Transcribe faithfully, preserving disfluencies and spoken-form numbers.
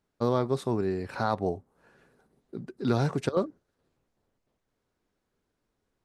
algo sobre Habbo. ¿Lo has escuchado?